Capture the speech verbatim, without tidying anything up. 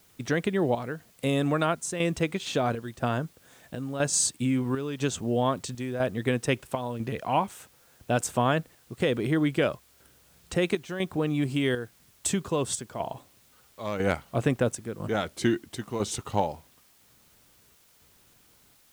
drinking your water, and we're not saying take a shot every time unless you really just want to do that and you're going to take the following day off. That's fine. Okay, but here we go. Take a drink when you hear too close to call. Oh, uh, yeah. I think that's a good one. Yeah, too too close to call.